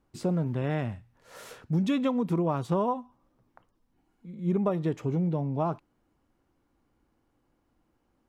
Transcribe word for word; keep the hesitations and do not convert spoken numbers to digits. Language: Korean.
있었는데 문재인 정부 들어와서 이른바 이제 조중동과